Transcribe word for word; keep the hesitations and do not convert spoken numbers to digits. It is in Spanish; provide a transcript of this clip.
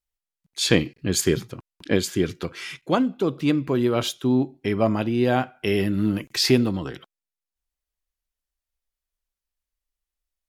Sí, es cierto, es cierto. ¿Cuánto tiempo llevas tú, Eva María, en siendo modelo?